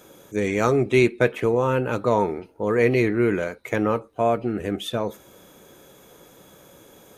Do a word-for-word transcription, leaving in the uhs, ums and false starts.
The Yangdi Pechuan Agong or any ruler cannot pardon himself.